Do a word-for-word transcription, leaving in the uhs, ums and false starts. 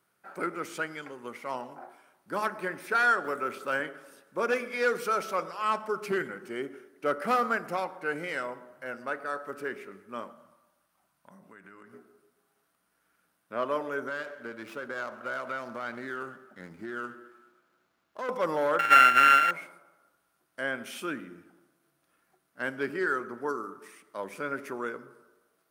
through the singing of the song. God can share with us things, but he gives us an opportunity to come and talk to him and make our petitions known. Aren't we doing it? Not only that, did he say, bow down thine ear and hear. Open, Lord, thine eyes and see, and to hear the words of Sennacherib